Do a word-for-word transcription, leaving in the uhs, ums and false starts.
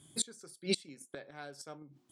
It's just a species that has some